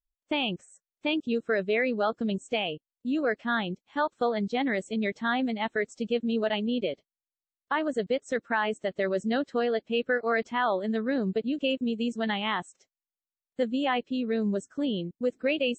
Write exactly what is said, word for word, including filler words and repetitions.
Thanks. Thank you for a very welcoming stay. You were kind, helpful and generous in your time and efforts to give me what I needed. I was a bit surprised that there was no toilet paper or a towel in the room, but you gave me these when I asked. The V I P room was clean, with grade A